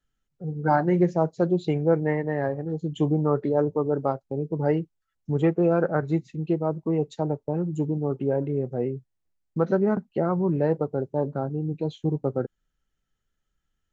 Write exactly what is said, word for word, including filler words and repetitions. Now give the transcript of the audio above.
गाने के साथ साथ जो सिंगर नए नए आए हैं ना, जैसे जुबिन नौटियाल को अगर बात करें तो भाई मुझे तो यार अरिजीत सिंह के बाद कोई अच्छा लगता है तो जुबिन नौटियाल ही है भाई। मतलब यार क्या वो लय पकड़ता है गाने में, क्या सुर पकड़ता